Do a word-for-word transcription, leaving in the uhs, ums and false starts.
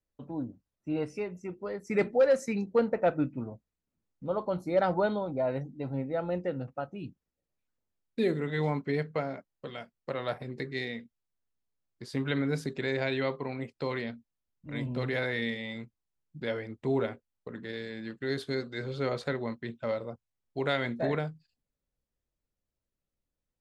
tuyo. Si, de cien- si, puede- si después de cincuenta capítulos no lo consideras bueno, ya de- definitivamente no es para ti. Sí, yo creo que One Piece es pa- para la, para la gente que, que simplemente se quiere dejar llevar por una historia, una Ujú. historia de, de aventura, porque yo creo que eso, de eso se va a hacer One Piece, la verdad. Pura O sea, aventura.